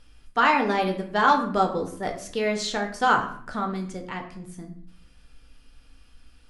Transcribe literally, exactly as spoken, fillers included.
Fire lighted the valve bubbles that scares sharks off, commented Atkinson.